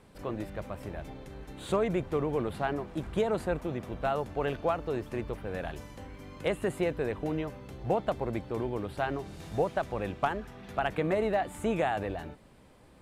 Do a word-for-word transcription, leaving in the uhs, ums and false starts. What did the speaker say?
con discapacidad. Soy Víctor Hugo Lozano y quiero ser tu diputado por el cuarto Distrito Federal. Este siete de junio, vota por Víctor Hugo Lozano, vota por el P A N para que Mérida siga adelante.